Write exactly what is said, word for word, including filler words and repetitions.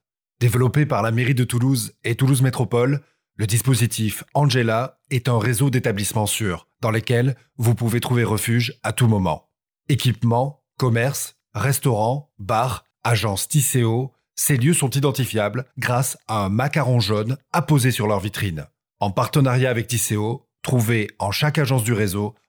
Développé par la mairie de Toulouse et Toulouse Métropole, le dispositif Angela est un réseau d'établissements sûrs dans lesquels vous pouvez trouver refuge à tout moment. Équipements, commerces, restaurants, bars, agences Tisséo, ces lieux sont identifiables grâce à un macaron jaune apposé sur leur vitrine. En partenariat avec Tisséo, trouvez en chaque agence du réseau